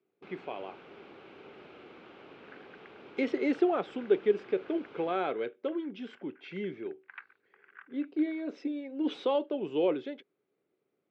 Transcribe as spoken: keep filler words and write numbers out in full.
O que falar? Esse, esse é um assunto daqueles que é tão claro, é tão indiscutível e que, assim, nos salta aos olhos. Gente,